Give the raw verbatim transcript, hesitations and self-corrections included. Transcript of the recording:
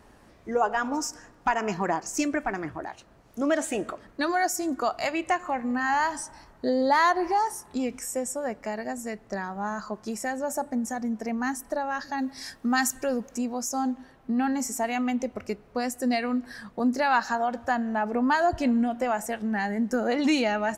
lo hagamos para mejorar, siempre para mejorar. Número cinco. Número cinco, evita jornadas largas y exceso de cargas de trabajo. Quizás vas a pensar, entre más trabajan, más productivos son. No necesariamente, porque puedes tener un, un trabajador tan abrumado que no te va a hacer nada en todo el día. Va,